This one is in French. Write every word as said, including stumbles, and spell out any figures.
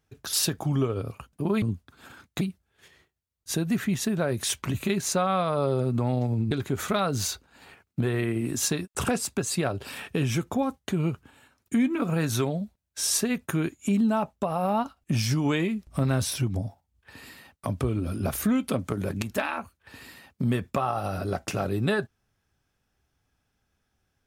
ses couleurs. Oui. C'est difficile à expliquer ça dans quelques phrases, mais c'est très spécial. Et je crois qu'une raison, c'est qu'il n'a pas joué un instrument. Un peu la flûte, un peu la guitare, mais pas la clarinette.